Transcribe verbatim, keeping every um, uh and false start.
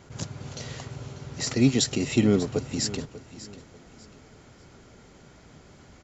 исторические фильмы по подписке